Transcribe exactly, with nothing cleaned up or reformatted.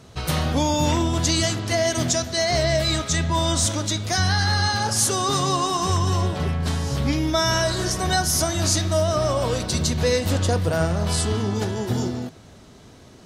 O dia inteiro te odeio, te busco, te caço, mas nos meus sonhos de noite te beijo, te abraço.